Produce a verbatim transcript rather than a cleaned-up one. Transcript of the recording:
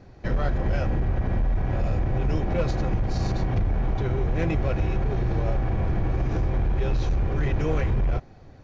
I recommend uh, the new Pistons to anybody who uh, is redoing uh,